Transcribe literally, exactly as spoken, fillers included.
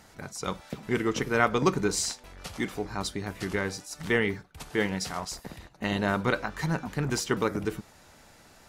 that. So we gotta go check that out. But look at this beautiful house we have here, guys. It's a very, very nice house. And uh, but I'm kind of, I'm kind of disturbed by like the different